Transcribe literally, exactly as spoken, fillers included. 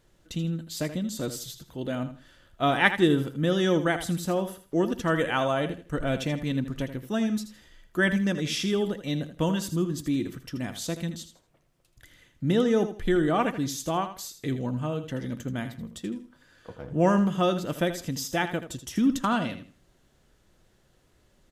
fifteen seconds, so that's just the cooldown. Uh, active, Melio wraps himself or the target allied uh, champion in Protective Flames, granting them a shield and bonus movement speed for two and a half seconds. Melio periodically stocks a Warm Hug, charging up to a maximum of two. Okay. Warm Hug's effects can stack up to two times.